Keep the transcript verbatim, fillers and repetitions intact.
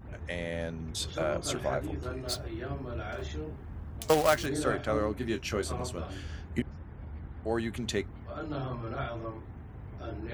and uh, survival, please. Oh, actually, sorry, Tyler, I'll give you a choice on this one. You, or you can take